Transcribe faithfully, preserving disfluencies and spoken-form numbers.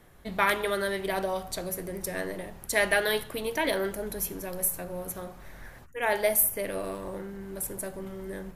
il bagno ma non avevi la doccia, cose del genere. Cioè, da noi qui in Italia non tanto si usa questa cosa, però all'estero è abbastanza comune.